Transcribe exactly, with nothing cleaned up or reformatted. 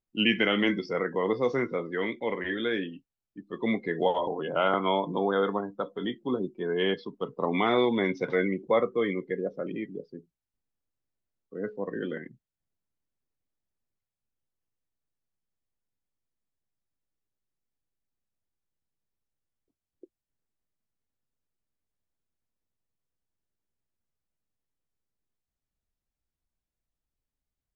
literalmente, o sea, recuerdo esa sensación horrible y, y fue como que, wow, ya no, no voy a ver más estas películas y quedé súper traumado, me encerré en mi cuarto y no quería salir y así. Fue horrible. ¿Eh?